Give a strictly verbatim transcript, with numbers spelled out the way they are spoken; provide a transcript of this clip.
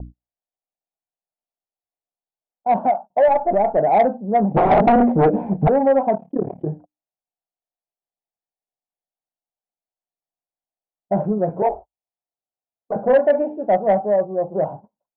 あ、あれ、あったね、あったね。あれ、なんだっけ、あれ、ドームのはちきゅうだっけ。あ、そうだ、こう、まあ声かけしてた、そうだ、そうだ、そうだ、そうだ。